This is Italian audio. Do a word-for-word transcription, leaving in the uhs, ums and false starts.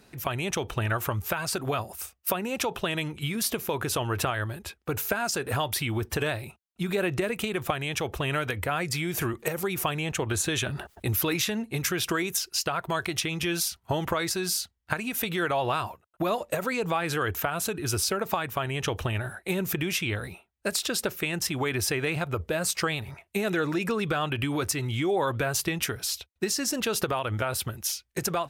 Financial planner from Facet Wealth. Financial planning used to focus on retirement, but Facet helps you with today. You get a dedicated financial planner that guides you through every financial decision. Inflation, interest rates, stock market changes, home prices. How do you figure it all out? Well, every advisor at Facet is a certified financial planner and fiduciary. That's just a fancy way to say they have the best training, and they're legally bound to do what's in your best interest. This isn't just about investments. It's about